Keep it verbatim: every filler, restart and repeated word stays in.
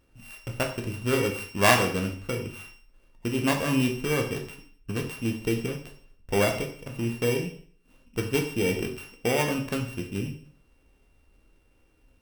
affected his words rather than his praise. It is not only surface, richly figured, poetic, as we say, but vitiated all intensively